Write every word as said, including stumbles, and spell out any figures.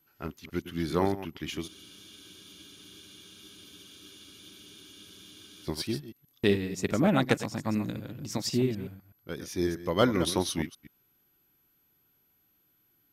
un petit peu tous les ans, toutes les choses licenciées. Et c'est pas mal, hein, quatre cent cinquante euh, licenciés. Euh... Ouais, c'est pas mal dans le sens où